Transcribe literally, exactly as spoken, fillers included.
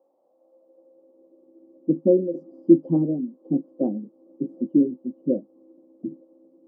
The famous Sitaram textile is situated here.